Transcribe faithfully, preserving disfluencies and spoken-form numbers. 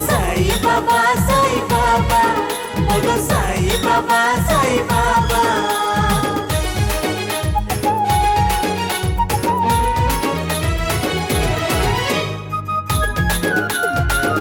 साई बाबा साई बाबा बोलो साई बाबा साई बाबा।